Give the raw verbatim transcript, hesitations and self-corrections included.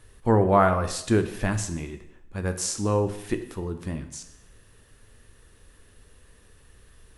For a while I stood fascinated by that slow, fitful advance.